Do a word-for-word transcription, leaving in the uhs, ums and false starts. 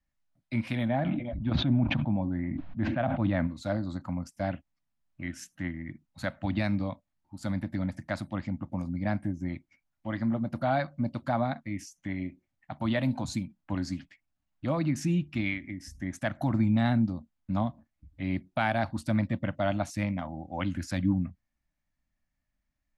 En general, yo soy mucho como de, de estar apoyando, ¿sabes? O sea, como estar, este, o sea, apoyando, justamente te digo, en este caso, por ejemplo, con los migrantes de, por ejemplo, me tocaba, me tocaba, este, apoyar en cocina, por decirte. Y oye, sí, que, este, estar coordinando, ¿no? Eh, para justamente preparar la cena o, o el desayuno.